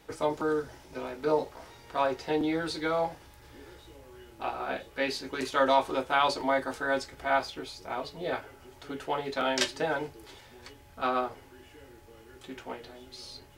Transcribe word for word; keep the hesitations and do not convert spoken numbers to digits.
Thumper that I built probably ten years ago. Uh, I basically started off with a thousand microfarads capacitors, thousand, yeah, two hundred twenty times ten, uh, two hundred twenty times